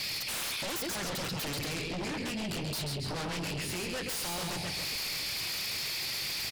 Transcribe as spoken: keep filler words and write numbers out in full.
This presentation today, we're going to be growing a favorite fall